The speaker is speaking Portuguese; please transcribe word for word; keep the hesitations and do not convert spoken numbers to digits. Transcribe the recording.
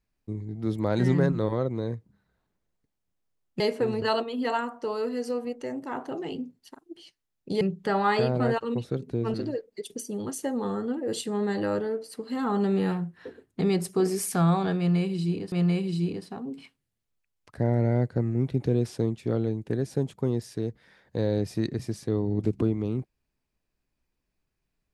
Dos males o É. menor, né? E aí foi Pois muito, é. ela me relatou, eu resolvi tentar também, sabe? E então aí quando Caraca, ela com me, certeza, quando tudo, né? tipo assim, uma semana eu tive uma melhora surreal na minha, na minha disposição, na minha energia, minha energia, sabe? Caraca, muito interessante. Olha, interessante conhecer eh, esse, esse seu depoimento.